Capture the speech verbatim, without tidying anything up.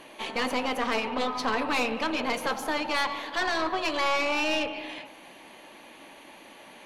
有請嘅就係莫彩榮，今年係十歲嘅 ，Hello， 歡迎你。